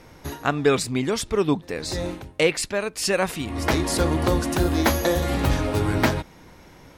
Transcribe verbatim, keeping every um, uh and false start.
amb els millors productes. Expert Serafí.